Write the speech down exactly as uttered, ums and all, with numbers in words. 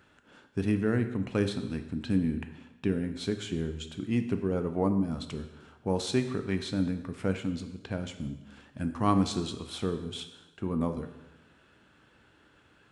that he very complacently continued during six years to eat the bread of one master while secretly sending professions of attachment and promises of service to another.